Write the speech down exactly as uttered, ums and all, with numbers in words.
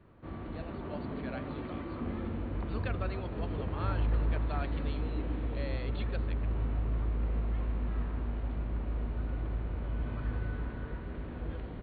e elas possam gerar resultados. Eu não quero dar nenhuma fórmula mágica, não quero dar aqui nenhum é, dica secreta.